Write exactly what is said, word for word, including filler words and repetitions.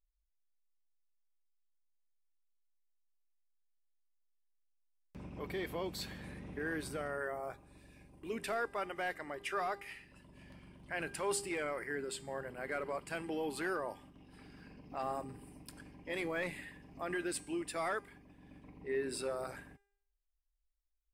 Okay folks, here's our uh, blue tarp on the back of my truck. Kind of toasty out here this morning. I got about ten below zero. Um, anyway, under this blue tarp is uh,